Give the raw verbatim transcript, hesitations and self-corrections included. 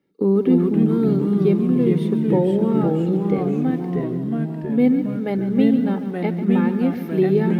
otte hundrede hjemløse borgere i Danmark, men man mener, at mange flere